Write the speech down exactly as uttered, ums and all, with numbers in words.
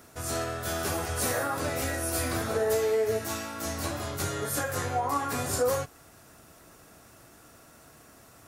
Tell me it's too late. Was everyone so